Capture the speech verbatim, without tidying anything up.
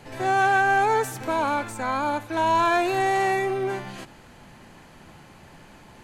The sparks are flying.